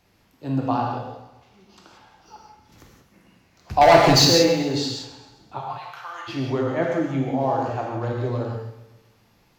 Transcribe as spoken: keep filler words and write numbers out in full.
in the Bible. All I can say is I want to encourage you wherever you are to have a regular